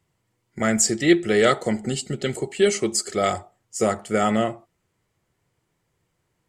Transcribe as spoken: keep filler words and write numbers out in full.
Mein C D-Player kommt nicht mit dem Kopierschutz klar, sagt Werner.